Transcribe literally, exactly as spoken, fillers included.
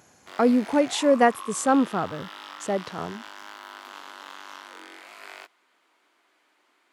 "Are you quite sure that's the sum, Father?" said Tom.